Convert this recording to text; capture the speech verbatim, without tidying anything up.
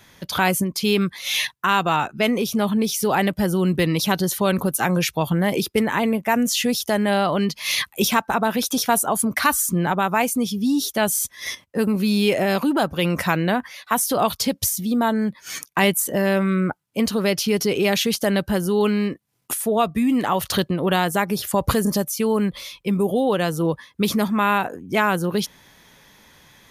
dreißig Themen. Aber wenn ich noch nicht so eine Person bin, ich hatte es vorhin kurz angesprochen, ne? Ich bin eine ganz schüchterne und ich habe aber richtig was auf dem Kasten, aber weiß nicht, wie ich das irgendwie äh, rüberbringen kann. Ne? Hast du auch Tipps, wie man als ähm, introvertierte, eher schüchterne Person vor Bühnenauftritten oder sage ich vor Präsentationen im Büro oder so, mich nochmal, ja, so richtig